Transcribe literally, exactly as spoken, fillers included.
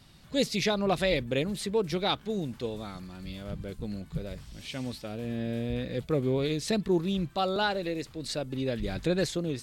Questi hanno la febbre, non si può giocare, appunto. Mamma mia, vabbè, comunque dai, lasciamo stare. È proprio è sempre un rimpallare le responsabilità agli altri. Adesso noi